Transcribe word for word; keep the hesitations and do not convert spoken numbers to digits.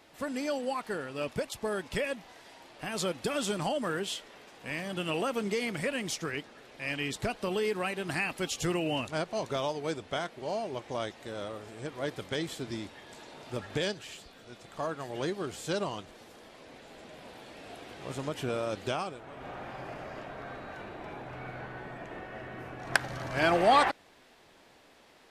For Neil Walker, the Pittsburgh kid has a dozen homers and an eleven game hitting streak, and he's cut the lead right in half. It's two to one. That ball got all the way to the back wall. Looked like uh, hit right the base of the the bench that the Cardinal relievers sit on. Wasn't much uh, doubt it. And Walker.